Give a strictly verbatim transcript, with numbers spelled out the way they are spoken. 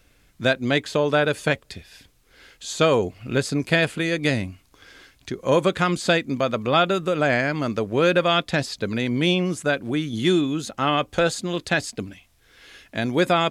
that makes all that effective. So, listen carefully again. To overcome Satan by the blood of the Lamb and the word of our testimony means that we use our personal testimony. And with our